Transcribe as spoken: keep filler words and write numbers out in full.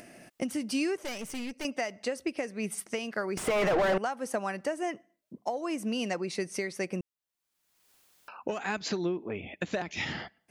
And so do you think, so you think that just because we think or we say that we're in love with someone, it doesn't always mean that we should seriously consider? Well, absolutely. In fact,